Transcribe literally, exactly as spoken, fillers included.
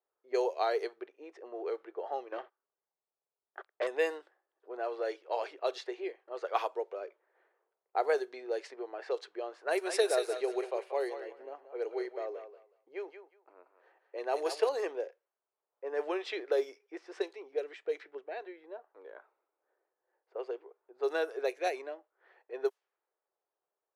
yo, all right, everybody eats and we'll everybody go home, you know. And then when I was like, oh, I'll just stay here. I was like, oh, bro, but like, I'd rather be like sleeping with myself, to be honest. And I even I said that. I was like, yo, what if I fart? Like, you know, I gotta worry about like you. And I was telling him that. And then wouldn't you, like, it's the same thing. You got to respect people's boundaries, you know? Yeah. So I was like, bro, so not, like that, you know? And the